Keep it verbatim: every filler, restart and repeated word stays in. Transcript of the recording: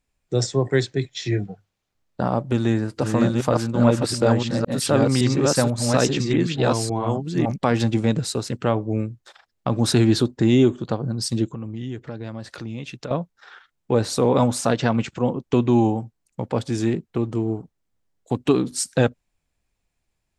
da sua perspectiva. Tá, beleza. Tá falando de fazendo um website, né? Tu sabe mesmo se é um site mesmo, uma, uma página de venda só assim para algum, algum serviço teu que tu tá fazendo assim de economia para ganhar mais cliente e tal? Ou é só é um site realmente pronto, todo, como eu posso dizer, todo, com to- é,